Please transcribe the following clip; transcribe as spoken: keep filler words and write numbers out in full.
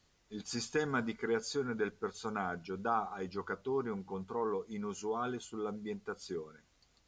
Il sistema di creazione del personaggio dà ai giocatori un controllo inusuale sull'ambientazione.